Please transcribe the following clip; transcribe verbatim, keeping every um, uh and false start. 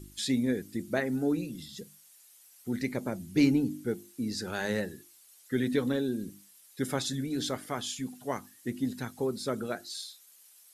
Seigneur te bay Moïse pour te capable bénir peuple Israël. Que l'Éternel te fasse luire sa face sur toi et qu'il t'accorde sa grâce.